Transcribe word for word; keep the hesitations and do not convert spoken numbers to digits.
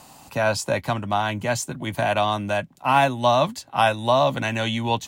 podcasts that come to mind, guests that we've had on that I loved, I love, and I know you will